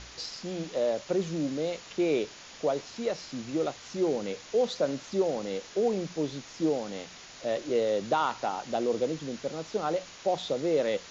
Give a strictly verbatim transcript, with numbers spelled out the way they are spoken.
si eh, presume che qualsiasi violazione o sanzione o imposizione eh, eh, data dall'organismo internazionale possa avere